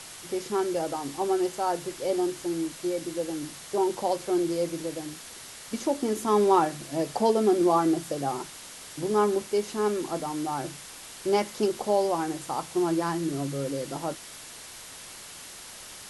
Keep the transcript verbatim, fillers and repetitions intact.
muhteşem bir adam. Ama mesela Duke Ellington diyebilirim, John Coltrane diyebilirim. Birçok insan var. E, Coleman var mesela. Bunlar muhteşem adamlar. Nat King Cole var mesela, aklıma gelmiyor böyle daha